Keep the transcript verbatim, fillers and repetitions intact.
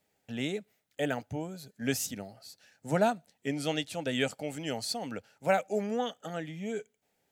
elle impose le silence. Voilà, et nous en étions d'ailleurs convenus ensemble, voilà au moins un lieu